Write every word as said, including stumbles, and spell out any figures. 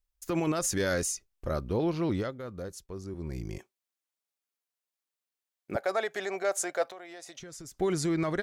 «Тому на связь!» — продолжил я гадать с позывными. На канале пеленгации, который я сейчас использую, навряд